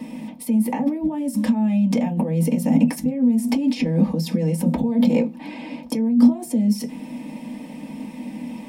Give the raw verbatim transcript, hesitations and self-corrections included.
Since everyone is kind and Grace is an experienced teacher who's really supportive, during classes,